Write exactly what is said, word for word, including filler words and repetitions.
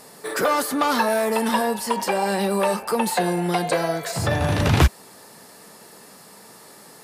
Cross my heart and hope to die. Welcome to my dark side.